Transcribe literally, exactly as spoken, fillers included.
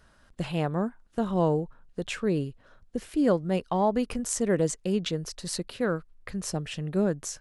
The hammer, the hoe, the tree, the field may all be considered as agents to secure consumption goods.